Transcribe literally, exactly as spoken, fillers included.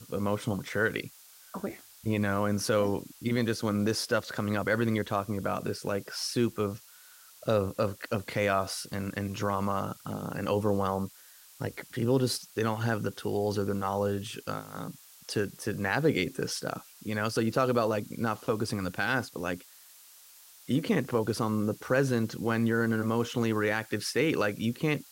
emotional maturity. Oh yeah. You know, and so even just when this stuff's coming up, everything you're talking about, this like soup of of of, of chaos and and drama uh, and overwhelm, like people just they don't have the tools or the knowledge uh, to to navigate this stuff. You know, so you talk about like not focusing on the past, but like you can't focus on the present when you're in an emotionally reactive state. Like you can't